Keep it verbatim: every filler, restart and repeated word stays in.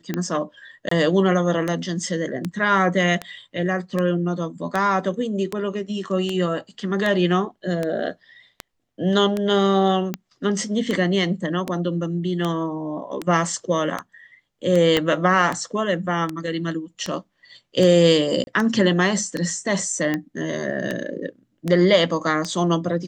che ne so, eh, uno lavora all'Agenzia delle Entrate e l'altro è un noto avvocato, quindi quello che dico io è che magari no, eh, non, eh, non significa niente, no, quando un bambino va a scuola, e va va a scuola e va magari maluccio, e anche le maestre stesse eh, dell'epoca sono praticamente